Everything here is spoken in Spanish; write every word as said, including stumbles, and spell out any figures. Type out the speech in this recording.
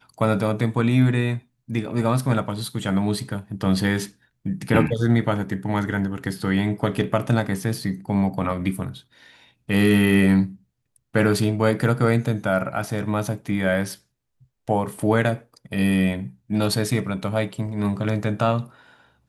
Cuando tengo tiempo libre, diga- digamos que me la paso escuchando música, entonces creo que ese es mi pasatiempo más grande porque estoy en cualquier parte en la que esté, estoy como con audífonos. Eh, pero sí, voy, creo que voy a intentar hacer más actividades por fuera. Eh, no sé si de pronto hiking, nunca lo he intentado,